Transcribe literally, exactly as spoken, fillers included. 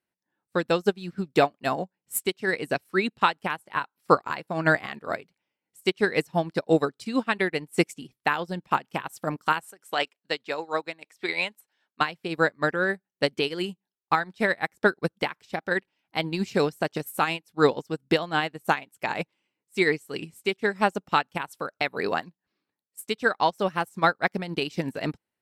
For those of you who don't know, Stitcher is a free podcast app for iPhone or Android. Stitcher is home to over two hundred sixty thousand podcasts, from classics like The Joe Rogan Experience, My Favorite Murderer, The Daily, Armchair Expert with Dax Shepard, and new shows such as Science Rules with Bill Nye the Science Guy. Seriously, Stitcher has a podcast for everyone. Stitcher also has smart recommendations and